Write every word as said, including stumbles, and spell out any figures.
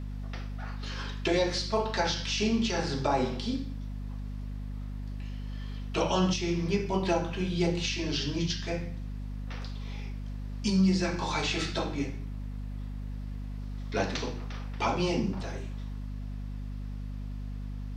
to jak spotkasz księcia z bajki, to on cię nie potraktuje jak księżniczkę i nie zakocha się w tobie. Dlatego pamiętaj,